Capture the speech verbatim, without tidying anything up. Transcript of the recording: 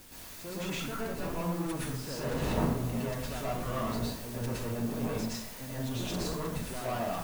So she crept up on the roof instead and began to flap her arms as if they had wings, and was just going to fly off.